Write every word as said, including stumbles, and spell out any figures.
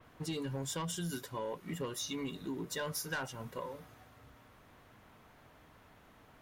进红烧狮子头、芋头西米露、姜丝大肠头。